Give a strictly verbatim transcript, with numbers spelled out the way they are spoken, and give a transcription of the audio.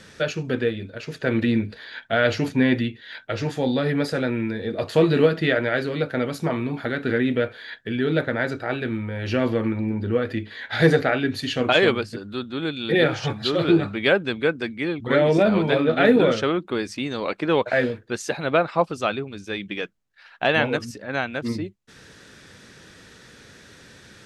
اشوف بدايل، اشوف تمرين، اشوف نادي، اشوف والله مثلا الاطفال دلوقتي. يعني عايز اقول لك انا بسمع منهم حاجات غريبه، اللي يقول لك انا عايز اتعلم جافا من دلوقتي، عايز اتعلم سي شارب ايوه، بس شويه. دول دول ال- دول ايه الش- ما شاء دول الله. بجد بجد الجيل بجد الكويس، والله او ده ال- والله دول دول ايوه. الشباب الكويسين، هو اكيد هو. ايوه. بس احنا بقى نحافظ عليهم ازاي بجد؟ انا ما عن هو. نفسي انا عن مم. نفسي